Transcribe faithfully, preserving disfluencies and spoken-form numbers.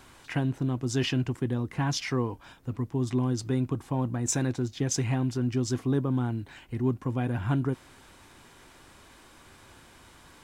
strengthen opposition to Fidel Castro. The proposed law is being put forward by Senators Jesse Helms and Joseph Lieberman. It would provide a hundred